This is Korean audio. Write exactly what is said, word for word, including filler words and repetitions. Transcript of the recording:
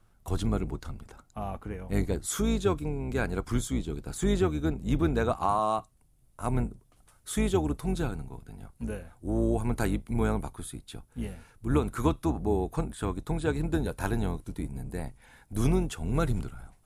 거짓말을 못 합니다. 아, 그래요? 예, 그러니까 수의적인 게 아니라 불수의적이다. 수의적이건 입은 내가 아 하면 수의적으로 통제하는 거거든요. 네. 오 하면 다 입 모양을 바꿀 수 있죠. 예. 물론 그것도 뭐 저기 통제하기 힘든 다른 영역들도 있는데 눈은 정말 힘들어요.